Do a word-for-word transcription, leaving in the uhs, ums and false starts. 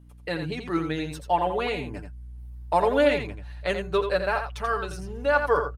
in Hebrew means on a wing. On a wing. And, the, and that term is never